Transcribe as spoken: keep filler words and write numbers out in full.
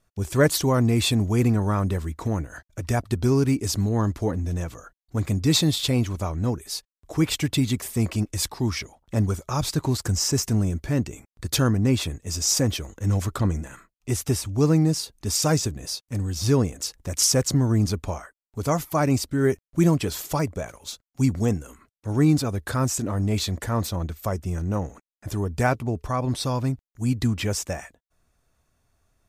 With threats to our nation waiting around every corner, adaptability is more important than ever. When conditions change without notice, quick strategic thinking is crucial. And with obstacles consistently impending, determination is essential in overcoming them. It's this willingness, decisiveness, and resilience that sets Marines apart. With our fighting spirit, we don't just fight battles, we win them. Marines are the constant our nation counts on to fight the unknown. And through adaptable problem solving, we do just that.